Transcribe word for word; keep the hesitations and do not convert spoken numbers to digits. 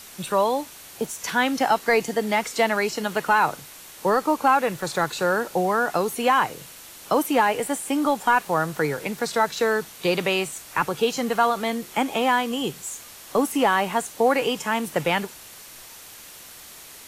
Control, it's time to upgrade to the next generation of the cloud. Oracle Cloud Infrastructure, or O C I. O C I is a single platform for your infrastructure, database, application development, and A I needs. O C I has four to eight times the bandwidth